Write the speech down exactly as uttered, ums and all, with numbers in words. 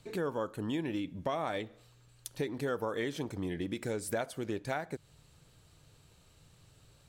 take care of our community by taking care of our Asian community, because that's where the attack is.